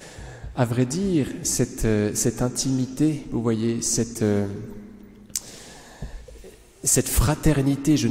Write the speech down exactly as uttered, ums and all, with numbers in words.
À vrai dire, cette, cette intimité, vous voyez, cette, cette fraternité, je